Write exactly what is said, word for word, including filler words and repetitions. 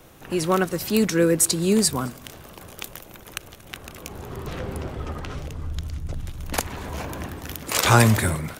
He's one of the few druids to use one. Pinecone.